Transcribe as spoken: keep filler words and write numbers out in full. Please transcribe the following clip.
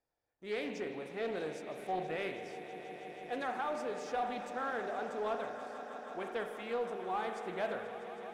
The aged with him is of full days, and their houses shall be turned unto others, with their fields and wives together.